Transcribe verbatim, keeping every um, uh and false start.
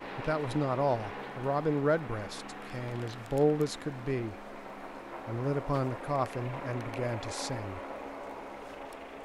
But that was not all. A robin redbreast came as bold as could be, and lit upon the coffin and began to sing.